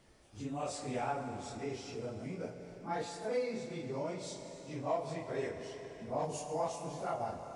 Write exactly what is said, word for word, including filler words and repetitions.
de nós criarmos neste ano ainda mais três milhões de novos empregos, novos postos de trabalho.